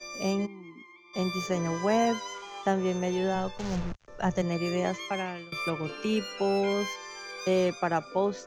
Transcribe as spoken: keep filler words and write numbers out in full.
en, en diseño web. También me ha ayudado como a tener ideas para los logotipos, eh, para post